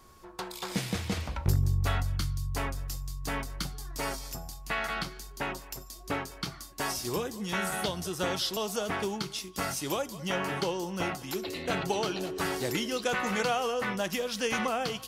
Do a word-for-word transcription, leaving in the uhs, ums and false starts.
Сегодня солнце зашло за тучи, сегодня волны бьют так больно. Я видел, как умирала надежда и Майки,